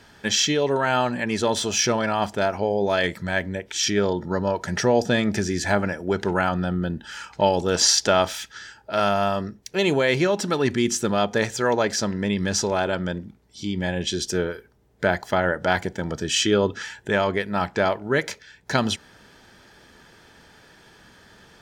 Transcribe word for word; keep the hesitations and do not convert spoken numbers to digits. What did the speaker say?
a shield around, and he's also showing off that whole like magnetic shield remote control thing because he's having it whip around them and all this stuff. Um, anyway, he ultimately beats them up. They throw like some mini missile at him, and he manages to backfire it back at them with his shield. They all get knocked out. Rick comes